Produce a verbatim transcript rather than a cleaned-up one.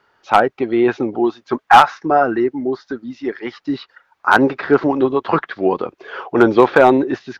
Zeit gewesen, wo sie zum ersten Mal erleben musste, wie sie richtig angegriffen und unterdrückt wurde. Und insofern ist es